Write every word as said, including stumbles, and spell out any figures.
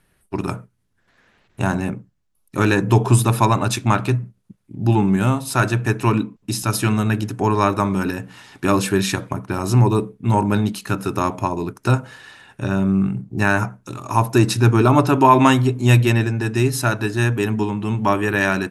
burada. Yani öyle dokuzda falan açık market bulunmuyor. Sadece petrol istasyonlarına gidip oralardan böyle bir alışveriş yapmak lazım. O da normalin iki katı daha pahalılıkta. Ee, Yani hafta içi de böyle, ama tabii bu Almanya genelinde değil, sadece benim bulunduğum Bavya eyaletinde